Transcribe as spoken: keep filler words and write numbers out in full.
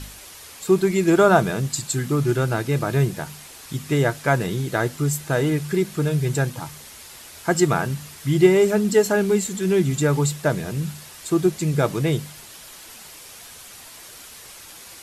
소득이 늘어나면 지출도 늘어나게 마련이다. 이때 약간의 라이프 스타일 크리프는 괜찮다. 하지만 미래의 현재 삶의 수준을 유지하고 싶다면 소득 증가분의